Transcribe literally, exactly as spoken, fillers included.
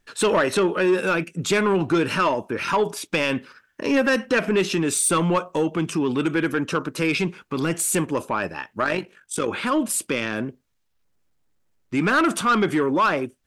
So, all right. So, uh, like general good health, the health span, you know, that definition is somewhat open to a little bit of interpretation, but let's simplify that, right? So, health span, the amount of time of your life